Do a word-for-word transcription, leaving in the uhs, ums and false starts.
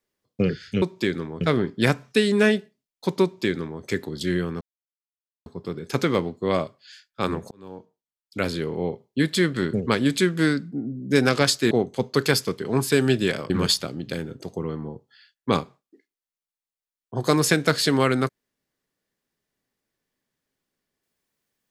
ことっていうのも多分やっていないことっていうのも結構重要なことで、例えば僕はあのこのラジオを YouTube、うん、まあ YouTube で流してこうポッドキャストという音声メディアを見ましたみたいなところも、まあ他の選択肢もある中